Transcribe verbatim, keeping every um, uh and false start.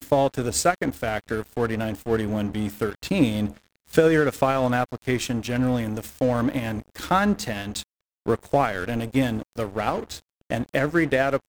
fall to the second factor of forty-nine forty-one B thirteen, failure to file an application generally in the form and content required. And again, the route and every data